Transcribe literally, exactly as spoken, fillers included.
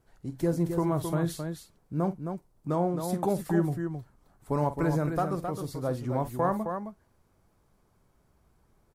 e que as informações, informações não, não, não, não se, confirmam. se confirmam. Foram, Foram apresentadas para a sociedade de uma, de uma forma, forma